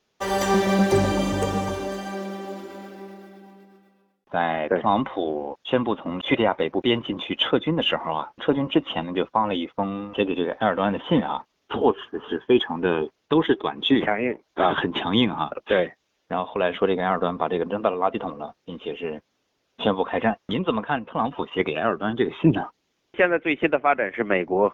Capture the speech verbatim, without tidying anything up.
在特朗普宣布从叙利亚北部边境去撤军的时候啊，撤军之前呢就发了一封这个这个埃尔多安的信啊，措辞是非常的都是短句，强硬啊，很强硬哈、啊。对，然后后来说这个埃尔多安把这个扔到了垃圾桶了，并且是宣布开战。您怎么看特朗普写给埃尔多安这个信呢？现在最新的发展是美国